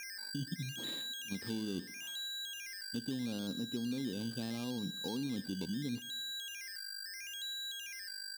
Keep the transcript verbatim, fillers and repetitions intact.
Mà thu được. Nói chung là nói chung nếu vậy không sao đâu. Ủa nhưng mà chị bẩm trong